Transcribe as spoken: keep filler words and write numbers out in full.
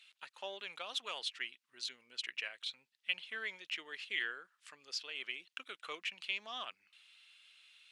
"I called in Goswell Street," resumed Mister Jackson, "and hearing that you were here from the slavey, took a coach and came on."